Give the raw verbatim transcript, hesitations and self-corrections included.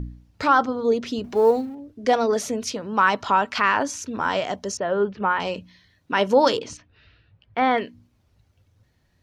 probably people gonna listen to my podcasts, my episodes, my my voice. And